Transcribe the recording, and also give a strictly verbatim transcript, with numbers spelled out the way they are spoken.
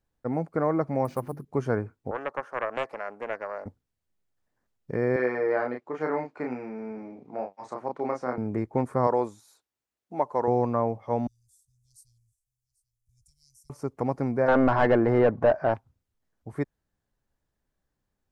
ممكن اقول لك مواصفات الكشري. وأقول لك أشهر أماكن عندنا كمان. إيه يعني الكشري ممكن مواصفاته مثلا بيكون فيها رز ومكرونة وحمص. صلصة الطماطم دي أهم حاجة اللي هي الدقة. وفي